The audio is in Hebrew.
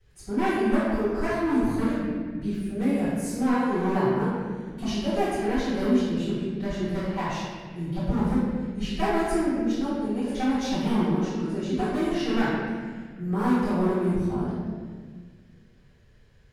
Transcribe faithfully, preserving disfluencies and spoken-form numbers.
צפנה היא לא כל כך מיוחדת בפני עצמה. למה? כי שיטת ההצפנה שבהם משתמשים בשיטה של בית האש, גיבוב, היא שיטה בעצם משנות אלף תשע מאות שבעים או משהו כזה, שיטה די ישנה. מה היתרון המיוחד?